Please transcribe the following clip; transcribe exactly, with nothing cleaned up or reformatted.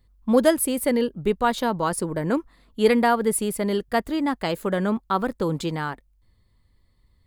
முதல் சீசனில் பிபாஷா பாசுவுடனும், இரண்டாவது சீசனில் கத்ரீனா கைஃபுடனும் அவர் தோன்றினார்.